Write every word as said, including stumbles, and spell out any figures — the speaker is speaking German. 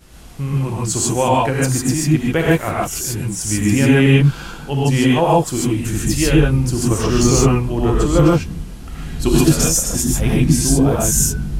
und zuvor auch ganz gezielt die Backups ins Visier nehmen, um sie auch zu infizieren, zu verschlüsseln oder zu löschen. So ist das, das ist eigentlich so, als